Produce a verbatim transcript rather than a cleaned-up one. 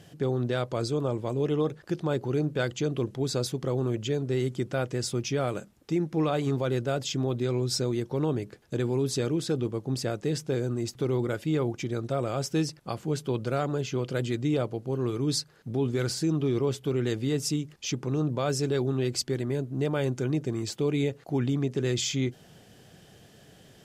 pe un diapazon al valorilor, cât mai curând pe accentul pus asupra unui gen de echitate socială. Timpul a invalidat și modelul său economic. Revoluția rusă, după cum se atestă în istoriografia occidentală astăzi, a fost o dramă și o tragedie a poporului rus, bulversându-i rosturile vieții și punând bazele unui experiment nemai întâlnit în istorie, cu limitele și